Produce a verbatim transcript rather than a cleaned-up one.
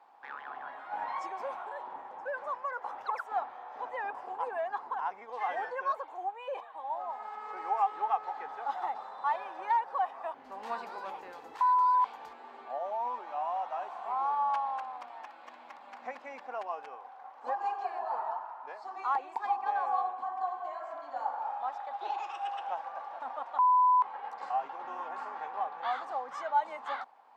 지금 소, 소형 선물을 바뀌었어요. 어디 왜 곰이 왜 나와요? 아기고 말이었어요? 어디 봐서 곰이에요. 욕, 욕 안 먹겠죠? 아니 이해할 거예요. 너무 멋진 것 같아요. 어우 야 나이스 피그. 팬케이크라고 하죠. 왜 팬케이크예요? 네? 아 이 사이에 껴놔서 판독되었습니다. 맛있겠다. 아 이 정도 했으면 된 것 같아요. 아 그쵸 진짜 많이 했죠.